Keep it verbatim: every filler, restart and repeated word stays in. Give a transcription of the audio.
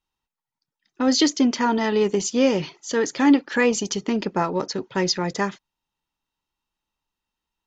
I was just in town earlier this year, so it's kind of crazy to think about what took place right after.